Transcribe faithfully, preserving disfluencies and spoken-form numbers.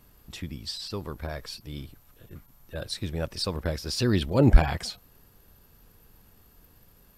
to the silver packs, the uh, excuse me, not the silver packs, the Series One packs.